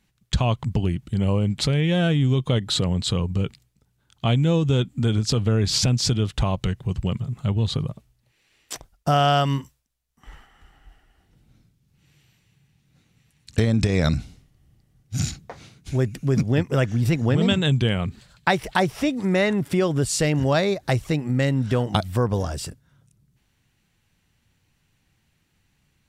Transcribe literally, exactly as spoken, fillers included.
talk bleep, you know, and say, yeah, you look like so-and-so, but I know that, that it's a very sensitive topic with women. I will say that. Um, and Dan. With with women, like you think women? Women and Dan. I th- I think men feel the same way. I think men don't I, verbalize it.